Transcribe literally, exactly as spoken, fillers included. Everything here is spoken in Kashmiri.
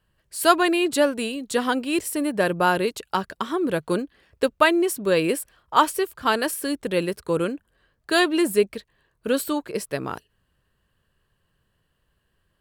سۄ بنے جلدی جہانگیر سنٛدِ دربارٕچ اکھ اہم رکن تہٕ پننِس بٲیِس آصف خانس سۭتۍ رلِتھ کوٚرُن قٲبلِ ذکر رسوخ استعمال۔